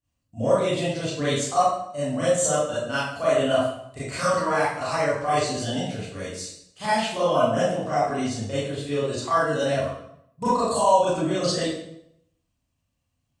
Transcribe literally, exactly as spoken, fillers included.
Mortgage interest rates up and rents up, but not quite enough to counteract the higher prices and interest rates. Cash flow on rental properties in Bakersfield is harder than ever. Book a call with the real estate